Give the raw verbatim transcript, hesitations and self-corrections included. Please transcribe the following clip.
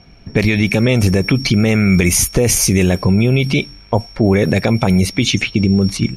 periodicamente da tutti i membri stessi della community oppure da campagne specifiche di Mozilla.